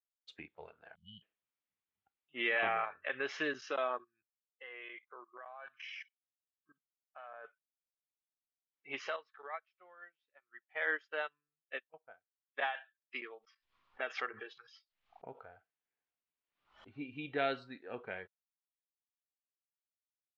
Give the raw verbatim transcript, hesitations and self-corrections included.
people in there. Yeah, and this is um, a garage. Uh, he sells garage doors and repairs them. It, okay. That field, that sort of business. Okay. He he does the okay.